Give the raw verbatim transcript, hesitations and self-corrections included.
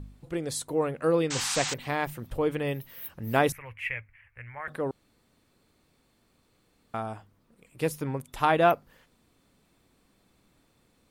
Opening the scoring early in the second half from Toivonen, a nice little chip. Then Marco uh, gets them tied up.